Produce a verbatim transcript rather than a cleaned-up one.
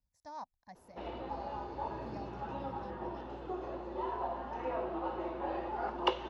Stop, I say, he yelled angrily.